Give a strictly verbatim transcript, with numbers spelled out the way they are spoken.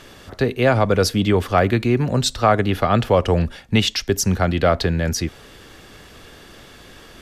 Er habe das Video freigegeben und trage die Verantwortung, nicht Spitzenkandidatin Nancy